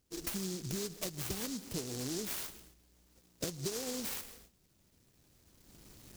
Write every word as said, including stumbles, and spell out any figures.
to give examples of those